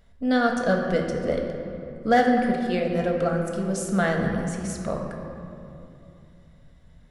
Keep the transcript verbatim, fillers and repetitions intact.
Not a bit of it. Levin could hear that Oblonsky was smiling as he spoke.